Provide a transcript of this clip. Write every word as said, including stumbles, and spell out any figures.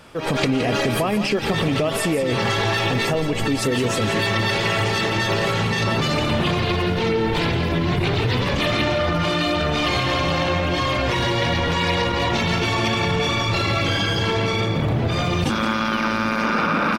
Company at divine share company dot c a and tell them which Police Radio sent you.